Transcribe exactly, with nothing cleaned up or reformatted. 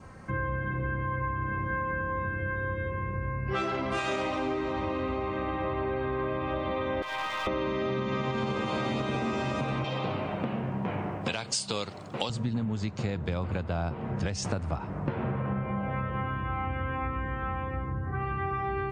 Dragstor ozbiljne muzike Beograda dvesta dva.